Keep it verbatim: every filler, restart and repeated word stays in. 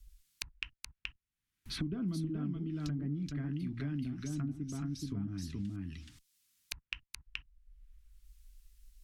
Sudan, Mamilam, Mamilam, Tanganyika, Uganda, Zanzibar, Somali.